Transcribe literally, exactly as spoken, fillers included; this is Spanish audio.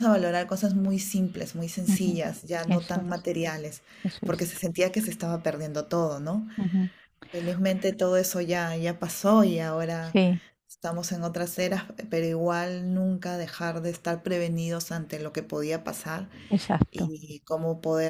a valorar cosas muy simples, muy Ujú. sencillas, ya no Eso tan es, materiales, eso porque es. se sentía que se estaba perdiendo todo, ¿no? Ujú. Felizmente todo eso ya, ya pasó y ahora Sí, estamos en otras eras, pero igual nunca dejar de estar prevenidos ante lo que podía pasar exacto. y cómo poder